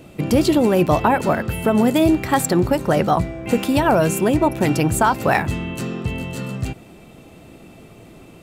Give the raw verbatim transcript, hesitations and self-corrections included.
Digital label artwork from within Custom Quick Label, the Chiaros label printing software.